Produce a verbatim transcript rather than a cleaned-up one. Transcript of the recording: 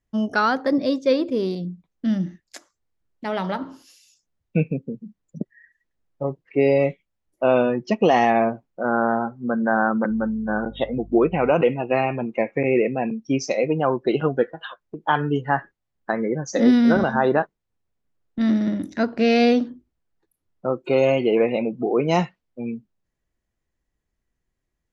Không có tính ý chí thì ừ, đau lòng lắm. Ok. Ờ, chắc là ờ, mình ờ, mình mình ờ, hẹn một buổi nào đó để mà ra mình cà phê để mình chia sẻ với nhau kỹ hơn về cách học tiếng Anh đi ha. Bạn nghĩ là sẽ rất là Ừ, hay đó. ừ, ok. Ok, vậy vậy hẹn một buổi nhé. Ừ.